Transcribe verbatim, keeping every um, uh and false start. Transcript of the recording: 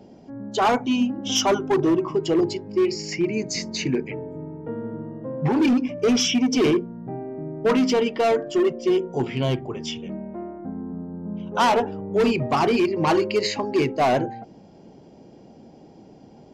চারটি স্বল্প দৈর্ঘ্য চলচ্চিত্রের সিরিজ ছিল এটি। ভূমি এই সিরিজে পরিচারিকার চরিত্রে অভিনয় করেছিলেন, আর ওই বাড়ির মালিকের সঙ্গে তার